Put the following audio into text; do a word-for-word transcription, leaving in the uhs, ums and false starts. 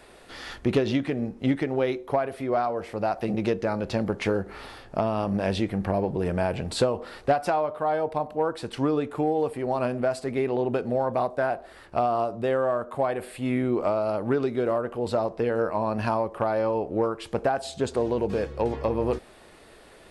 because you can you can wait quite a few hours for that thing to get down to temperature, um, as you can probably imagine. So that's how a cryo pump works. It's really cool. If you want to investigate a little bit more about that, uh, there are quite a few uh, really good articles out there on how a cryo works, but that's just a little bit of a